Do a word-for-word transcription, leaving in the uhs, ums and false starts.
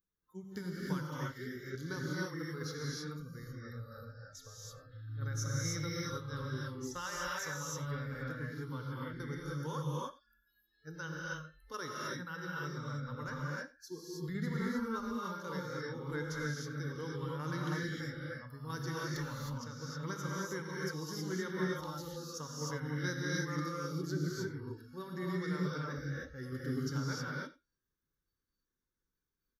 കൂട്ടിനിന്ന് പാട്ടിലേക്ക് എല്ലാ പ്രിയപ്പെട്ട പ്രേക്ഷകർക്കും അങ്ങനെ സംഗീതം സമ്മാനിക്കാനായിട്ട് കൂട്ടിന് പാട്ട് വീണ്ടും എത്തുമ്പോ എന്താണ് പറയും. ഞാൻ ആദ്യം പറഞ്ഞത് നമ്മുടെ വീഡിയോ നമുക്കറിയാം ഓരോ മലയാളികളിലെ അഭിവാജ്യമാറ്റമാണ്. ഞങ്ങളെ സപ്പോർട്ട് ചെയ്യണം, സോഷ്യൽ മീഡിയ സപ്പോർട്ട് ചെയ്യണം. ഊർജ്ജം കിട്ടും. YouTube channel